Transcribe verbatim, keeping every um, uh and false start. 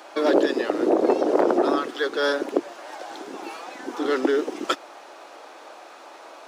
കാറ്റ് തന്നെയാണ്. നമ്മുടെ നാട്ടിലൊക്കെ ഇത് കണ്ട്